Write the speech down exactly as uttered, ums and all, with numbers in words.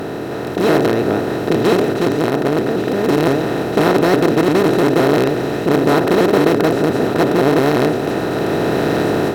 ये जाएगा। तो ये चीज़ यहाँ पर है जहाँ पर दिल्ली में दाखिले को लेकर संस्था की हो रहा है